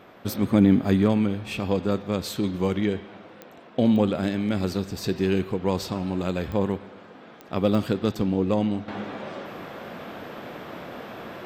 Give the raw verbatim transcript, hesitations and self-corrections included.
عرض میکنیم ایام شهادت و سوگواری ام الائمه حضرت صدیقه کبری سلام الله علیها رو اولا خدمت مولامون